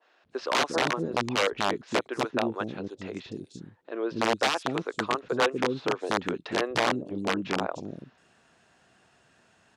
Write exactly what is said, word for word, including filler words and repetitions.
This offer on his part she accepted without much hesitation, and was dispatched with a confidential servant to attend on the newborn child.